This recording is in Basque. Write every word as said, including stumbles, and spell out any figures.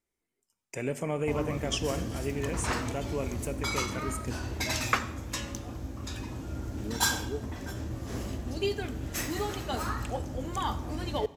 Telefono dei baten kasuan, adibidez, datua litzateke elkarrizketa. 우리들 그러니까 어, 엄마 그러니까